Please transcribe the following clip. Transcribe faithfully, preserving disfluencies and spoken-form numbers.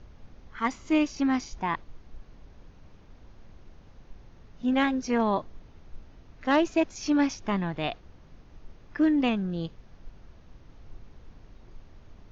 発生しました。避難所を開設しましたので、訓練に